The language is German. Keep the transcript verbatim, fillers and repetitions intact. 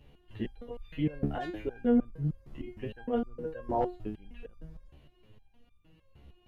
die aus vielen Einzelelementen, die üblicherweise mit der Maus bedient werden.